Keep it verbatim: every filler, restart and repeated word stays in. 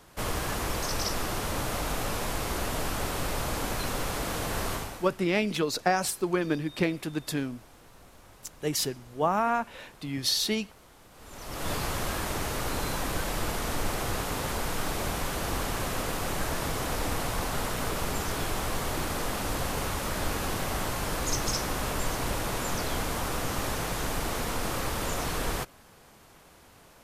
What the angels asked the women who came to the tomb. They said, why do you seek?